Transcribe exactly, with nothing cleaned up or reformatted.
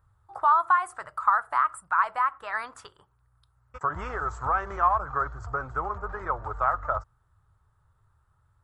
Qualifies for the Carfax buyback guarantee. For years, Ramey Auto Group has been doing the deal with our customers.